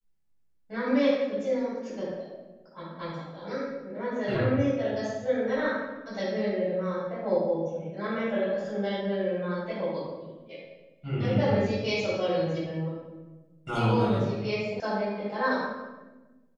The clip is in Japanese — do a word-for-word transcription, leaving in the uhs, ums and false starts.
何メートル、うちの靴がか簡単かな。まずはい。何メートルか進んだら、またぐるぐる回って方向を決める。何メートルか進んだらぐるぐる回って方向を決めるっていう。うん、うん、う何回も ん。ジーピーエス を取るの、自分の。で、なるほど、ゴールの なるほど。ジーピーエス が出てたら、